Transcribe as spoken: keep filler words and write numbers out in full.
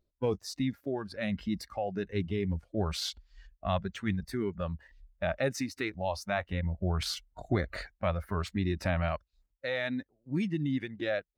both Steve Forbes and Keats called it a game of horse uh, between the two of them. Uh, N C State lost that game of horse quick by the first media timeout. And we didn't even get